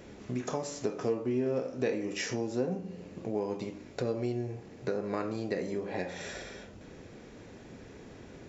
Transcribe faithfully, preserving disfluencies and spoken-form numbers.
because the career that you chosen will determine the money that you have